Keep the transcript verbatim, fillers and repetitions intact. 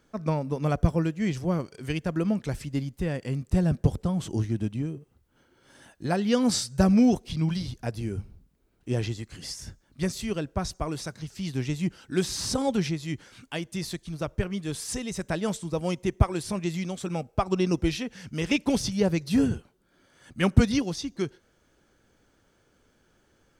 Dans, dans, dans la parole de Dieu, et je vois véritablement que la fidélité a, a une telle importance aux yeux de Dieu. L'alliance d'amour qui nous lie à Dieu et à Jésus-Christ. Bien sûr, elle passe par le sacrifice de Jésus. Le sang de Jésus a été ce qui nous a permis de sceller cette alliance. Nous avons été par le sang de Jésus non seulement pardonnés nos péchés, mais réconciliés avec Dieu. Mais on peut dire aussi que